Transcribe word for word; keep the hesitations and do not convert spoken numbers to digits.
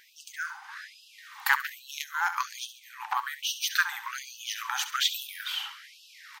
que prioritza el desenvolupament sostenible i les masies.